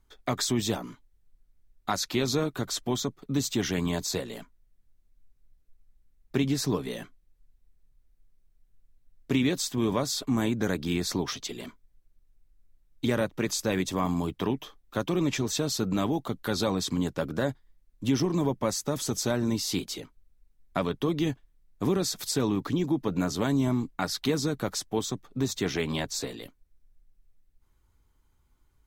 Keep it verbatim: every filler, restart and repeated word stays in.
Аксузян. Аскеза как способ достижения цели. Предисловие. Приветствую вас, мои дорогие слушатели. Я рад представить вам мой труд, который начался с одного, как казалось мне тогда, дежурного поста в социальной сети, а в итоге вырос в целую книгу под названием «Аскеза как способ достижения цели».